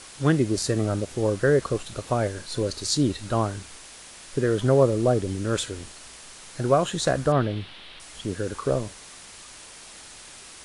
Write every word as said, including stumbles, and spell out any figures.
Wendy was sitting on the floor very close to the fire so as to see to darn, for there was no other light in the nursery, and while she sat darning, she heard a crow.